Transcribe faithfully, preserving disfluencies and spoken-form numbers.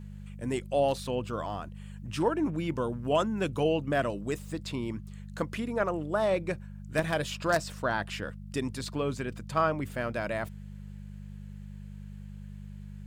and they all soldier on. Jordan Weber won the gold medal with the team, competing on a leg that had a stress fracture. Didn't disclose it at the time. We found out after.